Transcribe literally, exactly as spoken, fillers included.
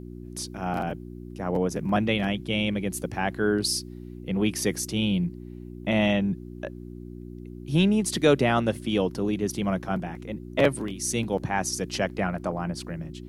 uh, God, what was it? Monday night game against the Packers in week sixteen. And he needs to go down the field to lead his team on a comeback. And every single pass is a check down at the line of scrimmage.